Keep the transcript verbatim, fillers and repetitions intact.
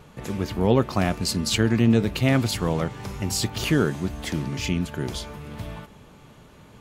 with roller clamp is inserted into the canvas roller and secured with two machine screws.